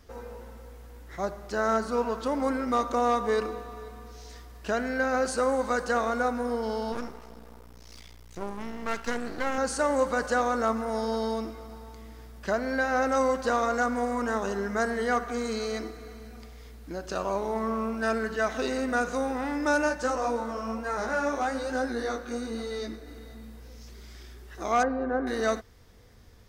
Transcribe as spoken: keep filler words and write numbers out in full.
حتى زرتم المقابر كلا سوف تعلمون ثم كلا سوف تعلمون كلا لو تعلمون علم اليقين لترون الجحيم ثم لترونها عين اليقين عين اليقين